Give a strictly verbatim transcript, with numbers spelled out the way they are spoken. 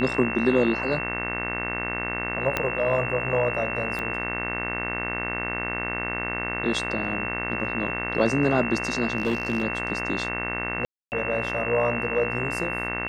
نخرج بالليل ولا حاجة؟ هنخرج اه نروح نقعد على الجنزوري. قشطة يا عم، نروح نقعد وعايزين نلعب بلاي ستيشن عشان بقالي كتير ملعبتش بلاي ستيشن. يا باشا هنروح عند الواد يوسف